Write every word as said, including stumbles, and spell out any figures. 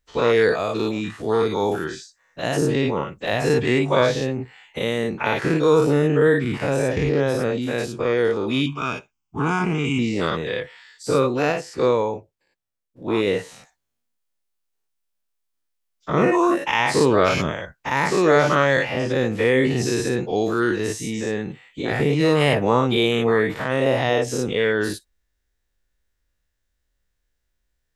player of the week for the Gophers? That's a big one. That's a big question. And I could go with Lindbergh because I think that's my defensive player of the week, but we're not going to be easy on there. So let's go with... I'm going to go with Axel Rudmeyer. Axel Rudmeyer has been very consistent over this season. He, I think he only had one game where he kind of had some errors.